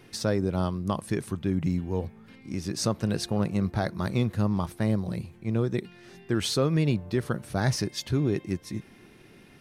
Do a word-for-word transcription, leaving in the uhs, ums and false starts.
say that I'm not fit for duty. Well, is it something that's going to impact my income, my family? You know, there, there's so many different facets to it. It's it,